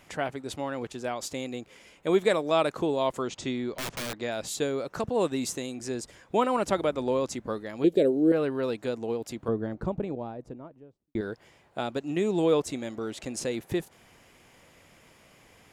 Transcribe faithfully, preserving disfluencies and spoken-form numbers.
traffic this morning, which is outstanding. And we've got a lot of cool offers to offer our guests. So a couple of these things is, one, I want to talk about the loyalty program. We've got a really, really good loyalty program company-wide, so not just here, uh, but new loyalty members can save fifty